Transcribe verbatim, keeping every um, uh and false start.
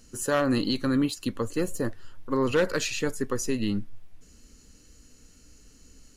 Социальные и экономические последствия продолжают ощущаться и по сей день.